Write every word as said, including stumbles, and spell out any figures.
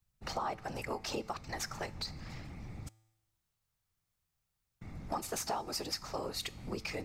applied when the OK button is clicked. Once the style wizard is closed, we could